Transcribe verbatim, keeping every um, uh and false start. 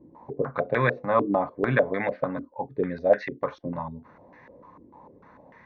Прокотилась не одна хвиля вимушених оптимізацій персоналу.